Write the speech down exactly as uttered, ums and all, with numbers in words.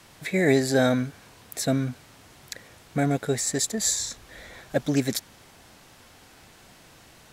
Here is um, some Myrmecocystis. I believe it's